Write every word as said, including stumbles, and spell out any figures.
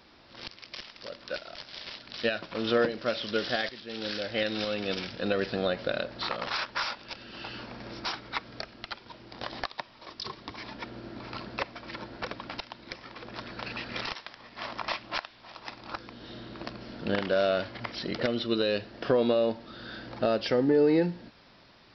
But uh, yeah, I was very impressed with their packaging and their handling and, and everything like that. So. And uh, let's see, it comes with a promo uh, Charmeleon.